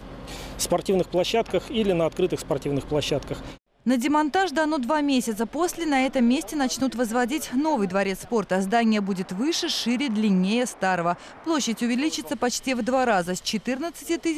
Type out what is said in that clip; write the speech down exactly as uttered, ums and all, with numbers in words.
спортивных площадках или на открытых спортивных площадках. На демонтаж дано два месяца. После на этом месте начнут возводить новый дворец спорта. Здание будет выше, шире, длиннее старого. Площадь увеличится почти в два раза – с четырнадцати тысяч